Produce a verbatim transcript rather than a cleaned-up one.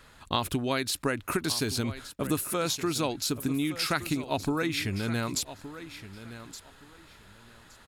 after widespread criticism of the first results of the new tracking operation announced.